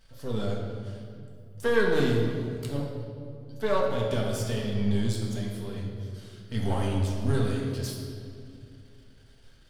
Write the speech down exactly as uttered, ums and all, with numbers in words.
for the fairly, um, felt like devastating news, but thankfully Higuain's really just